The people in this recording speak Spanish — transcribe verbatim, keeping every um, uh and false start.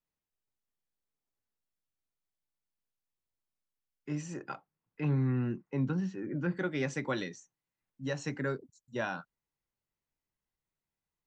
Es, ah, em, entonces, entonces creo que ya sé cuál es. Ya sé, creo, ya.